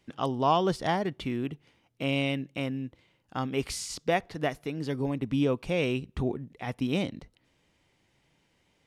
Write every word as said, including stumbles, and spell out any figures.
a lawless attitude and and um, expect that things are going to be okay toward, at the end.